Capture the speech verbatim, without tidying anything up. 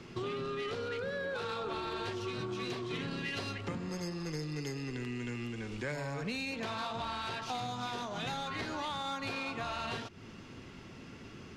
Juanita, oh how I love you, Juanita.